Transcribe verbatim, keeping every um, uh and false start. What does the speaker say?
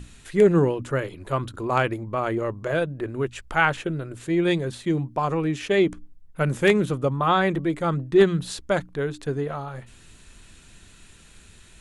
funeral train comes gliding by your bed, in which passion and feeling assume bodily shape, and things of the mind become dim spectres to the eye.